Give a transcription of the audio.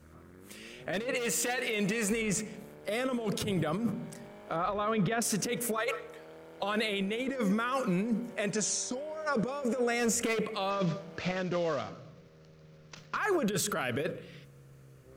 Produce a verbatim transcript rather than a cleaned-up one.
And it is set in Disney's Animal Kingdom, uh, allowing guests to take flight on a native mountain and to soar above the landscape of Pandora. I would describe it